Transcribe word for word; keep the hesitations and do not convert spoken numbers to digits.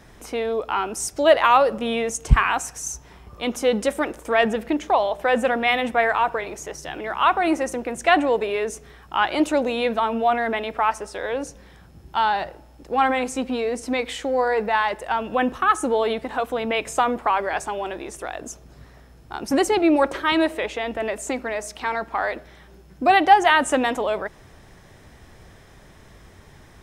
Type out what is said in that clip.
to um, split out these tasks into different threads of control, threads that are managed by your operating system. And your operating system can schedule these uh, interleaved on one or many processors, uh, one or many C P Us, to make sure that um, when possible, you can hopefully make some progress on one of these threads. Um, so this may be more time efficient than its synchronous counterpart, but it does add some mental overhead.